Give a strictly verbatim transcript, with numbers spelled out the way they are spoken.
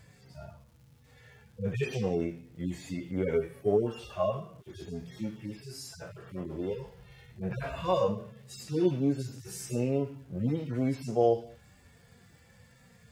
Additionally, you see you have a forged hub, which is in two pieces separate from the wheel. And that hub still uses the same regreasable